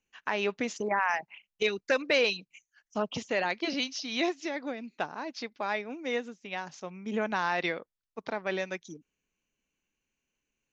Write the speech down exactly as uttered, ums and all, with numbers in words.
Aí eu pensei: "Ah, eu também". Só que será que a gente ia se aguentar? Tipo, ai, um mês assim: "Ah, sou milionário, tô trabalhando aqui".